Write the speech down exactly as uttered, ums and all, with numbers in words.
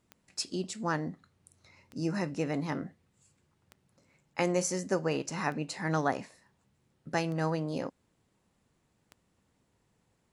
to each one you have given him. And this is the way to have eternal life, by knowing you,